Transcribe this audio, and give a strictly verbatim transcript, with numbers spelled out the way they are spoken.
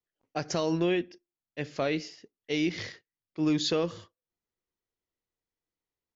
Atalnwyd effaith eich glywsoch.